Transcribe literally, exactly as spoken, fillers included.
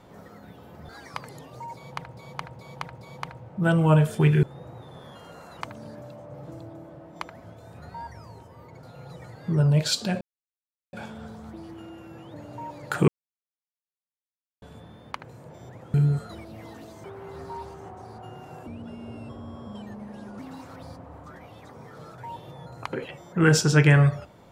Then what if we do? The next step. Cool. Okay. This is again